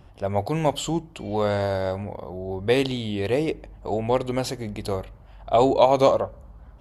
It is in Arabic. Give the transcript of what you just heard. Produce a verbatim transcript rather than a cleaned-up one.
لما اكون مبسوط و... وبالي رايق اقوم برضه ماسك الجيتار او اقعد اقرا.